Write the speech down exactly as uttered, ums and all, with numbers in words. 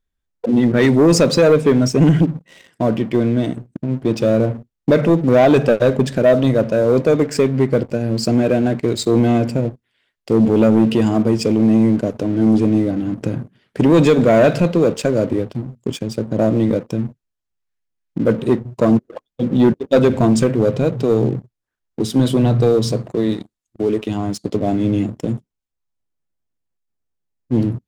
नहीं भाई, वो सबसे ज्यादा फेमस है ना ऑटो ट्यून में, वो बेचारा। बट वो गा लेता है, कुछ खराब नहीं गाता है वो तो, अब एक्सेप्ट भी करता है। उस समय रैना के शो में आया था तो बोला भी कि हाँ भाई चलो, नहीं गाता हूँ मैं, मुझे नहीं गाना आता है। फिर वो जब गाया था तो अच्छा गा दिया था, कुछ ऐसा खराब नहीं गाता है। बट एक कॉन्सर्ट, यूट्यूब का जब कॉन्सर्ट हुआ था तो उसमें सुना तो सब कोई बोले कि हाँ इसको तो गाना ही नहीं आता है। हम्म।